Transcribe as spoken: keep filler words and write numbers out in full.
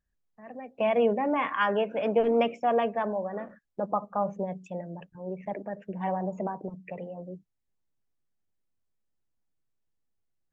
Sir मैं कह रही हूँ ना, मैं आगे से जो नेक्स्ट वाला एग्जाम होगा ना, मैं पक्का उसमें अच्छे नंबर लाऊंगी सर। बस घर वालों से बात मत करिए अभी।